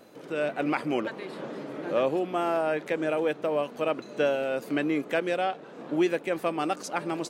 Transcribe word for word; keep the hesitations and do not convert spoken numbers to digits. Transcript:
المحمولة هما كاميراوات توا قرابة ثمانين كاميرا، وإذا كان فما نقص احنا